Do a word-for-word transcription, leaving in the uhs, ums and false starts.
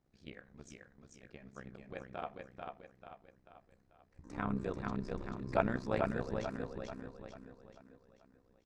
here. Let's here. Let's again bring the width up, width up, width up, width up, width up. Town village, town village, Gunners Lake, Gunners Lake, Gunners Lake, Gunners Lake.